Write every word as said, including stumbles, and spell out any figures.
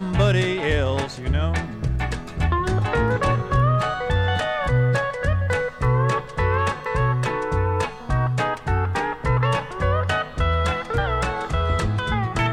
somebody else, you know.